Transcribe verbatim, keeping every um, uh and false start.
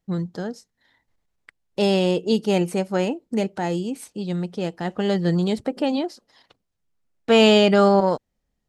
juntos. Eh, y que él se fue del país y yo me quedé acá con los dos niños pequeños, pero